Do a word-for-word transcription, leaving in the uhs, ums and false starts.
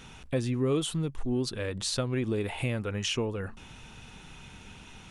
As he rose from the pool's edge, somebody laid a hand on his shoulder.